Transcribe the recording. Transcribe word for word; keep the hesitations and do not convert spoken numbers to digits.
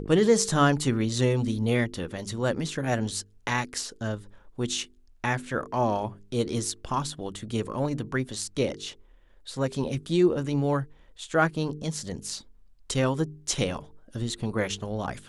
But it is time to resume the narrative and to let Mister Adams' acts, of which, after all, it is possible to give only the briefest sketch, selecting a few of the more striking incidents, tell the tale of his congressional life.